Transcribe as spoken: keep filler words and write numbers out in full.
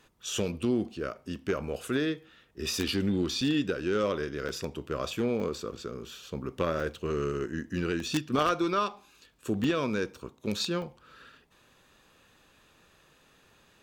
son dos qui a hyper morflé, et ses genoux aussi. D'ailleurs, les, les récentes opérations, ça ne semble pas être une réussite. Maradona, il faut bien en être conscient,